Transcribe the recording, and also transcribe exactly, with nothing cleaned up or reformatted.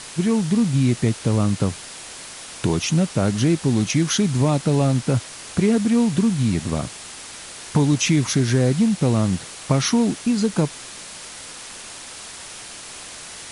обрел другие пять талантов. Точно так же и получивший два таланта приобрел другие два. Получивший же один талант пошел и закопал